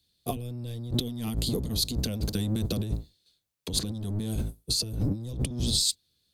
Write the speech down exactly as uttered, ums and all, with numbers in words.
ale není to nějaký obrovský trend, který by tady v poslední době se měl tu